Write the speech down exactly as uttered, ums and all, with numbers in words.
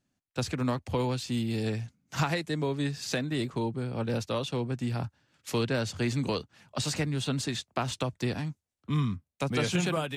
der skal du nok prøve at sige, øh, nej, det må vi sandelig ikke håbe, og lad os da også håbe, at de har fået deres risengrød. Og så skal den jo sådan set bare stoppe der, ikke? Mm. Der, der synes jeg, bare, det,